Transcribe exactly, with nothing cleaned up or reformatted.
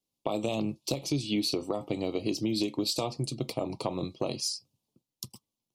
By then, Tex's use of rapping over his music was starting to become commonplace.